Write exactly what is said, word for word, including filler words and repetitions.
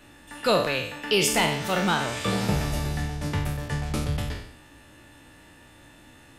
COPE está informado.